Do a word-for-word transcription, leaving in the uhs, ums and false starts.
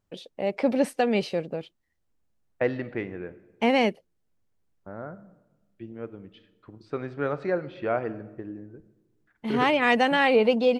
E, Kıbrıs'ta meşhurdur. Hellim peyniri. Evet. Ha? Bilmiyordum hiç. Kıbrıs'tan İzmir'e nasıl gelmiş ya hellim peyniri? Her yerden her yere geliyor.